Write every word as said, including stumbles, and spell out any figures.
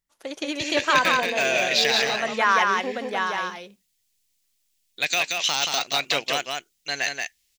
พิธีพิธีพาร์ทเลยบรรยายผู้บรรยายแล้วก็พาตอนจบก็นั่นแหละ